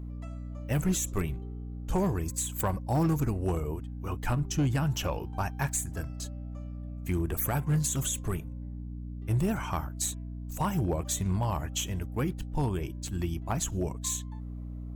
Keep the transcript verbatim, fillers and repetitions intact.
Every spring, tourists from all over the world will come to Yangzhou by accident, feel the fragrance of spring. In their hearts, fireworks in March and the great poet Li Bai's works